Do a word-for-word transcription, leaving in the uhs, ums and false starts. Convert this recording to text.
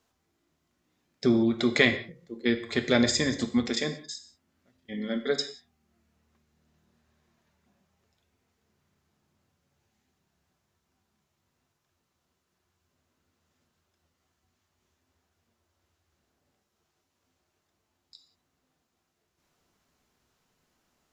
¿Tú, tú qué? ¿Tú qué, qué planes tienes? ¿Tú cómo te sientes aquí en la empresa?